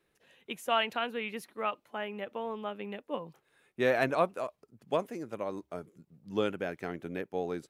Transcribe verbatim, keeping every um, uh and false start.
exciting times where you just grew up playing netball and loving netball. Yeah, and I've, uh, one thing that I, I've learned about going to netball is